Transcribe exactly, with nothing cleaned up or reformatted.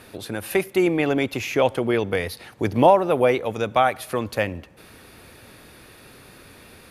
in a fifteen millimetre shorter wheelbase with more of the weight over the bike's front end.